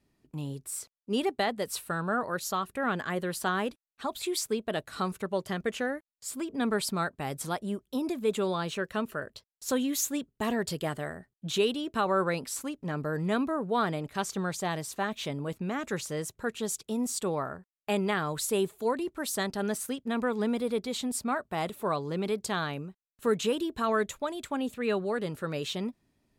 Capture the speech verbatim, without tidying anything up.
needs. Need a bed that's firmer or softer on either side? Helps you sleep at a comfortable temperature? Sleep Number smart beds let you individualize your comfort, so you sleep better together. J D Power ranks Sleep Number number one in customer satisfaction with mattresses purchased in-store. And now save forty percent on the Sleep Number Limited Edition smart bed for a limited time. For J D Power twenty twenty-three award information,